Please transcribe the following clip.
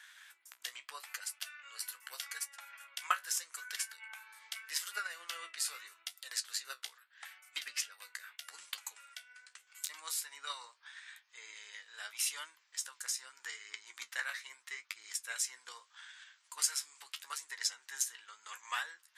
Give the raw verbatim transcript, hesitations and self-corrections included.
de mi podcast, nuestro podcast, Martes en Contexto. Disfruta de un nuevo episodio en exclusiva por vivexlahuaca punto com. Hemos tenido eh, la visión, esta ocasión, de invitar a gente que está haciendo cosas un poquito más interesantes de lo normal